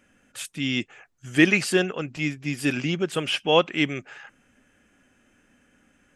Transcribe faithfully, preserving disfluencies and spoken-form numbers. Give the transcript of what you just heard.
die willig sind und die diese Liebe zum Sport eben